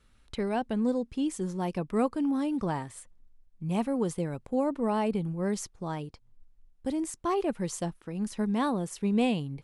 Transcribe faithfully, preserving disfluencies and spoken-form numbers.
tear up in little pieces like a broken wine glass. Never was there a poor bride in worse plight. But in spite of her sufferings, her malice remained.